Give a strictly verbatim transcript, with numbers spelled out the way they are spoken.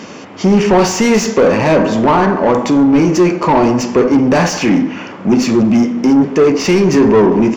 He foresees perhaps one or two major coins per industry which will be interchangeable with